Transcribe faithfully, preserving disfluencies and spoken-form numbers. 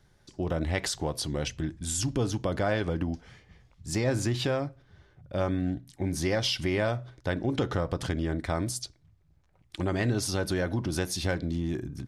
oder ein Hack Squat zum Beispiel super, super geil, weil du sehr sicher ähm, und sehr schwer deinen Unterkörper trainieren kannst. Und am Ende ist es halt so, ja gut, du setzt dich halt in die